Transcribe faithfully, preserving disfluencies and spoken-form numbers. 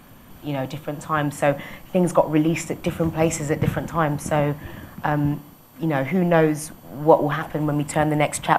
you know, different times. So things got released at different places at different times. So, um, you know, who knows what will happen when we turn the next chapter.